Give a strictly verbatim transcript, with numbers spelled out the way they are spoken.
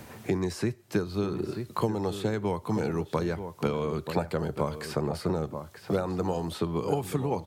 In i city så kommer någon tjej bakom mig och ropar Jeppe och knackar mig på axeln. Och sen vänder mig om så, åh förlåt,